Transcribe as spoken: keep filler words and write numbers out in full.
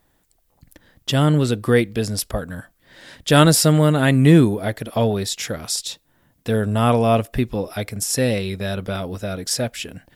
John was a great business partner. John is someone I knew I could always trust. There are not a lot of people I can say that about without exception.